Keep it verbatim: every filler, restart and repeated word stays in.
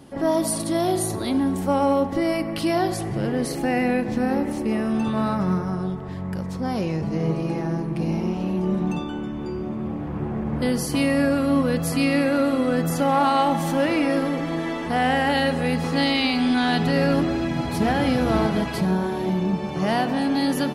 Bestest leaning for a big kiss, put his favorite perfume on, go play a video game. It's you, it's you, it's all for you. Everything I do, I tell you all the time, heaven is a